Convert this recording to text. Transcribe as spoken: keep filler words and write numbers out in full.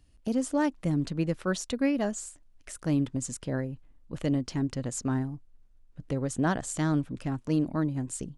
"It is like them to be the first to greet us," exclaimed Missus Carey, with an attempt at a smile. But there was not a sound from Kathleen or Nancy.